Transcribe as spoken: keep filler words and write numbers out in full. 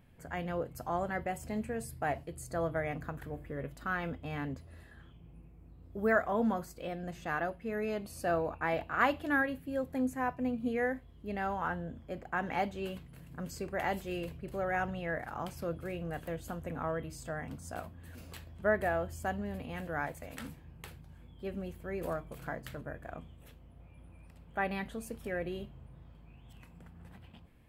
I know it's all in our best interest, but it's still a very uncomfortable period of time, and we're almost in the shadow period, so I, I can already feel things happening here, you know, on it, I'm edgy, I'm super edgy. People around me are also agreeing that there's something already stirring. So Virgo, Sun, Moon, and Rising. Give me three oracle cards for Virgo. Financial security,